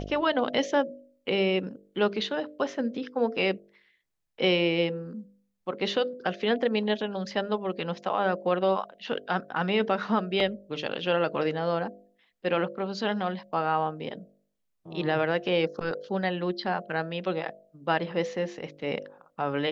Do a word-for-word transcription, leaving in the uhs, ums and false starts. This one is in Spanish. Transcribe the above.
Es que bueno, esa, eh, lo que yo después sentí es como que, eh, porque yo al final terminé renunciando porque no estaba de acuerdo, yo, a, a mí me pagaban bien, porque yo, era- yo era la coordinadora, pero a los profesores no les pagaban bien. Y la Ah, verdad que fue, fue una lucha para mí porque varias veces este, hablé